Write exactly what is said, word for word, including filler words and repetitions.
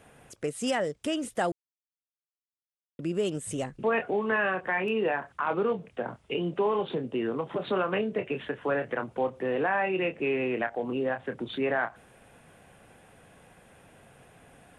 especial que instauró vivencia. Fue una caída abrupta en todos los sentidos. No fue solamente que se fuera el transporte del aire, que la comida se pusiera